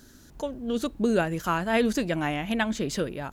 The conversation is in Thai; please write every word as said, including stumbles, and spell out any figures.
ก็รู้สึกเบื่อสิคะถ้าให้รู้สึกยังไงอะให้นั่งเฉยๆอะ